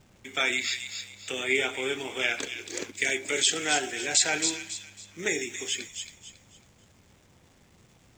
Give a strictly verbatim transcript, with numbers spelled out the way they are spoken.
En el país todavía podemos ver que hay personal de la salud, médicos y